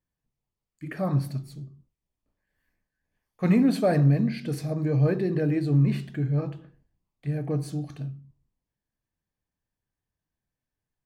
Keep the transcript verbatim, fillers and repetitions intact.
Wie kam es dazu? Cornelius war ein Mensch, das haben wir heute in der Lesung nicht gehört, der Gott suchte.